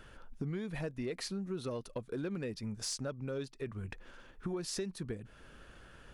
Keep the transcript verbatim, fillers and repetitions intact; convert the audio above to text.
The move had the excellent result of eliminating the snub-nosed Edward, who was sent to bed.